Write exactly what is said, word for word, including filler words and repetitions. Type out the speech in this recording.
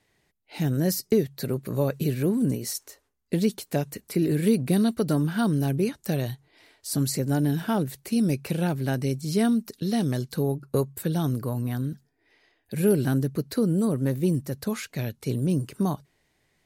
Hennes utrop var ironiskt, riktat till ryggarna på de hamnarbetare som sedan en halvtimme kravlade ett jämnt lämmeltåg upp för landgången, rullande på tunnor med vintertorskar till minkmat.